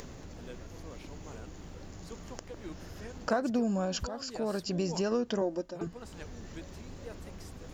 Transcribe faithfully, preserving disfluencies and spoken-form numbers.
eller försommaren, så plockar vi upp fem. Как думаешь, как скоро тебе сделают робота? På nästan obetydliga texter